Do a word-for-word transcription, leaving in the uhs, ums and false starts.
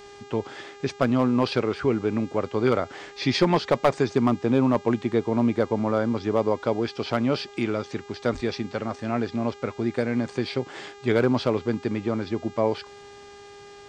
español no se resuelve en un cuarto de hora. Si somos capaces de mantener una política económica como la hemos llevado a cabo estos años y las circunstancias internacionales no nos perjudican en exceso, llegaremos a los veinte millones de ocupados